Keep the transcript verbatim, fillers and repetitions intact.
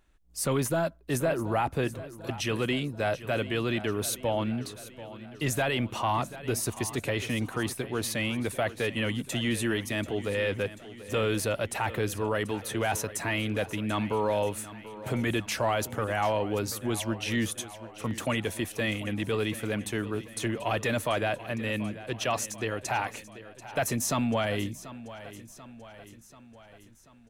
So is that is that rapid agility, that, that ability to respond, is that in part the sophistication increase that we're seeing? The fact that, you know, to use your example there, that those attackers were able to ascertain that the number of permitted tries per hour was was reduced from twenty to fifteen, and the ability for them to re, to identify that and then adjust their attack. That's in some way